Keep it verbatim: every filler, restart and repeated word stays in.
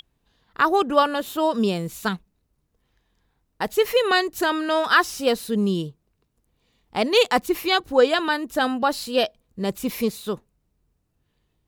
ahodoɔ no so mmiɛnsa. Atifi mantam no ahyeɛ so nie: ɛne atifi apueeɛ mantam bɔhyeɛ n'atifi so.